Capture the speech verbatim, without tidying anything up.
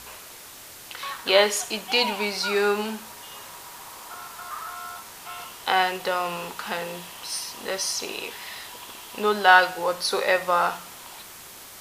Yes, it did resume, and um can let's see, no lag whatsoever.